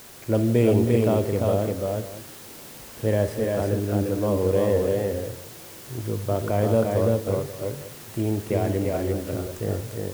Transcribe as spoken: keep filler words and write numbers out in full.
लंबे इंतकाल के बाद फिर ऐसे आलिम जमा हो रहे हैं जो बाकायदा तौर पर दीन के आलिम आलिम बनाते हैं।